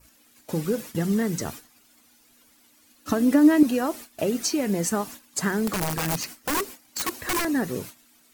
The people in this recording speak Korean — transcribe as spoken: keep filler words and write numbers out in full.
고급 명란젓. 건강한 기업 에이치엠에서 장 건강식품 속 편한 하루,